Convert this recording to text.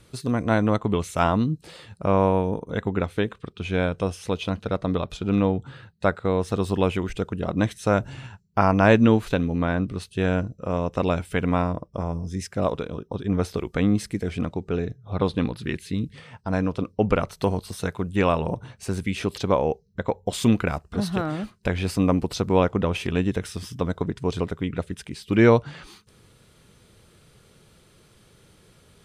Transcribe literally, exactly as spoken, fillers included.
jsem najednou jako byl sám uh, jako grafik, protože ta slečna, která tam byla přede mnou, tak uh, se rozhodla, že už to jako dělat nechce a najednou v ten moment prostě uh, tahle firma uh, získala od, od investorů penízky, takže nakoupili hrozně moc věcí a najednou ten obrat toho, co se jako dělalo, se zvýšil třeba o jako osmkrát prostě. Aha. Takže jsem tam potřeboval jako další lidi, tak jsem se tam jako vytvořil takový grafický studio.